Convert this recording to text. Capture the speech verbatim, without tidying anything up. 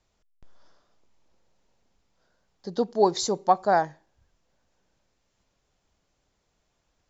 ты тупой все пока